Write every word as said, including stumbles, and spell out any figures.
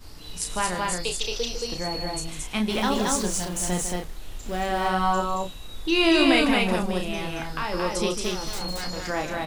He's flattered the dragon, and the eldest of them said, "Well, you may come with me, and I will take you to the dragon."